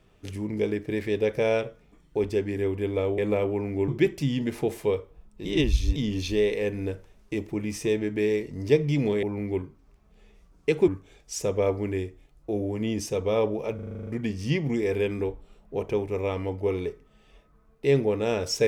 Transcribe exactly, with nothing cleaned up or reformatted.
jutgal e préfet Dakar o jaɓi rewde lawol lawol ngol betti yimɓe foof I G N e policier ɓe jagguimo e ngol e ko sababude o woni sababu addude jibru e rendo o tawtorama golle ɗe gona